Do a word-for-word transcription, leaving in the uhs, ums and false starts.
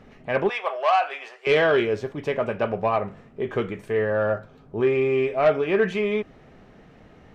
And I believe in a lot of these areas, if we take out that double bottom, it could get fairly ugly. Energy.